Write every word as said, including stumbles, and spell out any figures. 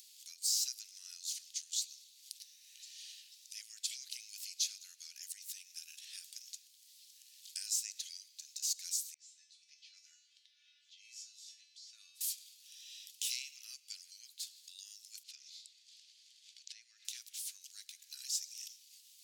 about seven miles from Jerusalem. They were talking with each other about everything that had happened. As they talked and discussed these things with each other, Jesus himself came up and walked along with them, but they were kept from recognizing him.